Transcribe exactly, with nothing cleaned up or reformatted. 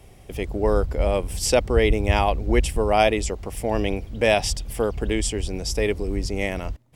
work of separating out which varieties are performing best for producers in the state of Louisiana.